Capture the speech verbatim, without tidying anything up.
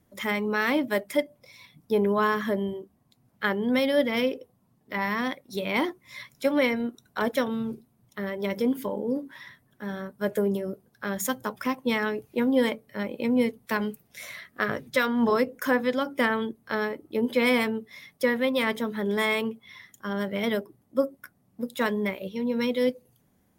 thang máy và thích nhìn qua hình ảnh mấy đứa đấy đã vẽ. Chúng em ở trong à, nhà chính phủ à, và từ nhiều à, sắc tộc khác nhau, giống như à, giống như Tâm. À, trong buổi Covid lockdown, à, những trẻ em chơi với nhau trong hành lang, à, vẽ được bức bức tranh này, giống như mấy đứa